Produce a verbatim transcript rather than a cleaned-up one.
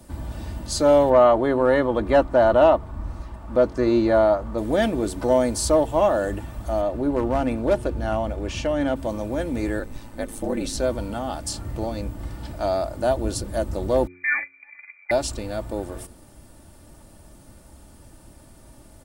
So uh, we were able to get that up, but the, uh, the wind was blowing so hard, uh, we were running with it now, and it was showing up on the wind meter at forty-seven knots, blowing, uh, that was at the low, gusting up over